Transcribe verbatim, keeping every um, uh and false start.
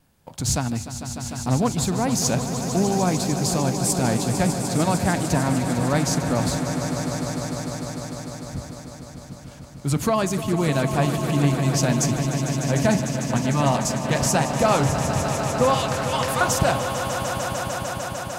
Doctor Sani. And I want you to race her all the way to the other side of the stage, okay? So when I count you down, you're going to race across. There's a prize if you win, okay? If you need an incentive. Okay? On your marks, get set, go! Go on, go on, faster!